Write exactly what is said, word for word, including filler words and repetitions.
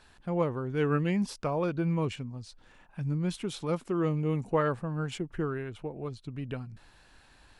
However, they remained stolid and motionless, and the mistress left the room to inquire from her superiors what was to be done.